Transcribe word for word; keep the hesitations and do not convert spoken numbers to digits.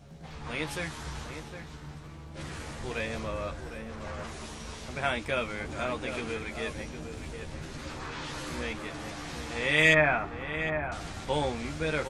Lancer? Lancer? Pull the ammo up. Pull the ammo up. I'm behind cover. I don't think you'll be able to get me. You ain't getting me. Yeah! Yeah! Boom, you better